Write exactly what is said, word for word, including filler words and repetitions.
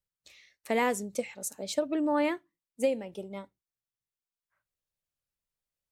فلازم تحرص على شرب الموية زي ما قلنا.